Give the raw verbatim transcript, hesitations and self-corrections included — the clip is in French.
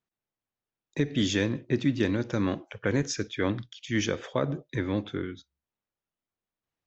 Épigène étudia notamment la planète Saturne qu'il jugea froide et venteuse.